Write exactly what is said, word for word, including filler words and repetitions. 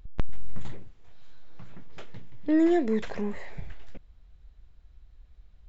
у меня будет кровь